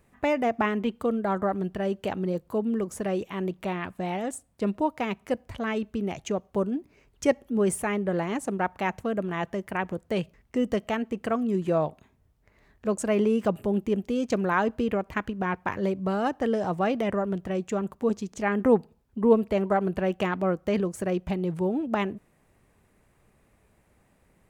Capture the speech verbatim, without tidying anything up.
ពេលដែលបានរិះគន់ដល់រដ្ឋមន្ត្រីគមនាគមន៍លោកស្រី Anika Wells ចំពោះការគិតថ្លៃពីអ្នកជាប់ពន្ធជិតមួយសែនដុល្លារសម្រាប់ការធ្វើដំណើរទៅក្រៅប្រទេសគឺទៅកាន់ទីក្រុង New York លោកស្រី Lee កំពុងទាមទារចម្លើយពីរដ្ឋាភិបាលបក Labor ទៅលើអ្វីដែលរដ្ឋមន្ត្រីជាន់ខ្ពស់ជាច្រើនរូបរួមទាំងរដ្ឋមន្ត្រីការបរទេសលោកស្រី Penny Wong បាន